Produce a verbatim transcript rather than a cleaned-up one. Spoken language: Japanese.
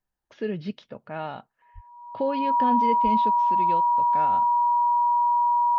する時期とか、こういう感じで転職するよとか